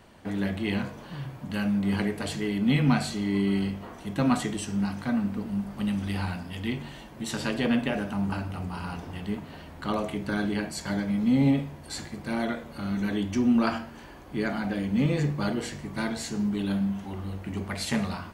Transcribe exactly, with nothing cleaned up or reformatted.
Lagi ya, dan di hari tasyrik ini masih kita masih disunahkan untuk penyembelihan. Jadi bisa saja nanti ada tambahan-tambahan. Jadi kalau kita lihat sekarang ini sekitar uh, dari jumlah yang ada ini baru sekitar sembilan puluh tujuh persen lah.